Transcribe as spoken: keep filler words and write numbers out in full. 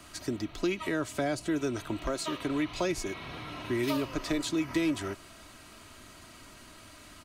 can deplete air faster than the compressor can replace it, creating a potentially dangerous